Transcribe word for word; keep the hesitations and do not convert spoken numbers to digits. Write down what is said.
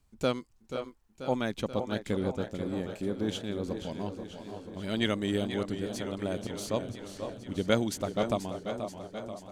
Tem, tem, amely csapat megkerülhetetlen ilyen kérdésnél, az a Pana, ami annyira mélyen volt, hogy egyszerűen nem lehet rosszabb. Ugye behúzták Atamant,